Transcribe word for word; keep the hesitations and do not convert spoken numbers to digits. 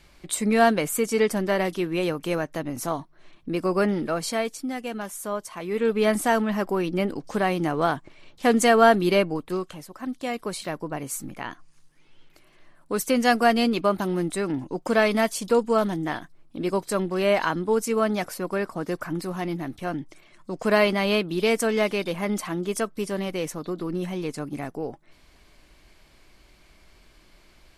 중요한 메시지를 전달하기 위해 여기에 왔다면서 미국은 러시아의 침략에 맞서 자유를 위한 싸움을 하고 있는 우크라이나와 현재와 미래 모두 계속 함께할 것이라고 말했습니다. 오스틴 장관은 이번 방문 중 우크라이나 지도부와 만나 미국 정부의 안보 지원 약속을 거듭 강조하는 한편 우크라이나의 미래 전략에 대한 장기적 비전에 대해서도 논의할 예정이라고